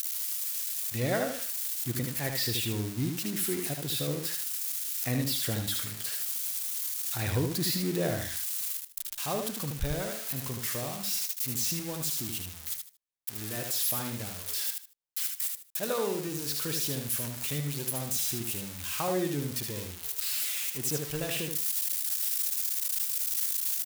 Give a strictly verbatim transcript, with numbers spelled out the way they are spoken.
There, you can access your weekly free episode and its transcript. I hope to see you there. How to compare and contrast in C one speaking. Let's find out. Hello, this is Christian from Cambridge Advanced Speaking. How are you doing today? It's a pleasure